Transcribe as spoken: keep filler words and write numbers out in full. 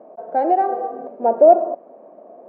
Камера, мотор.